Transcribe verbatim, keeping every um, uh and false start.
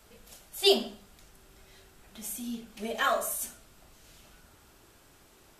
Sing. To see where else.